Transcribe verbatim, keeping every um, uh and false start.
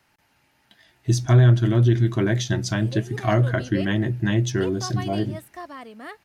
His paleontological collection and scientific archive remain at Naturalis in Leiden.